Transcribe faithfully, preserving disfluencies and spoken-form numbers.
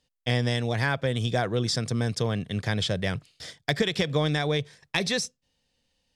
And then what happened, he got really sentimental and, and kind of shut down. I could have kept going that way. I just,